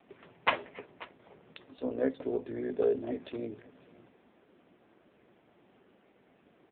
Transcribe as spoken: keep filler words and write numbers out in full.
So next we'll do the nineteen